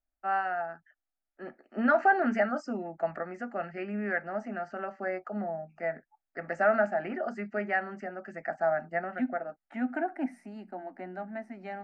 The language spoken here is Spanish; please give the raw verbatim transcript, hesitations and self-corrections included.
Ah, n- no fue anunciando su compromiso con Hailey Bieber, ¿no? Sino solo fue como que, que empezaron a salir, o sí fue ya anunciando que se casaban, ya no Yo, recuerdo. yo creo que sí, como que en dos meses ya